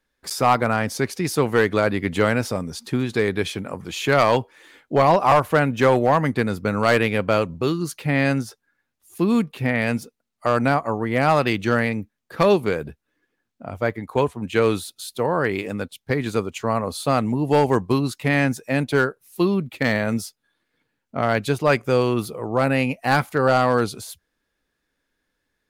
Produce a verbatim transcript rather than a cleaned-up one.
Saga nine sixty. So very glad you could join us on this Tuesday edition of the show. Well, our friend Joe Warmington has been writing about booze cans, food cans are now a reality during COVID. Uh, if I can quote from Joe's story in the pages of the Toronto Sun, move over booze cans, enter food cans. All right, just like those running after hours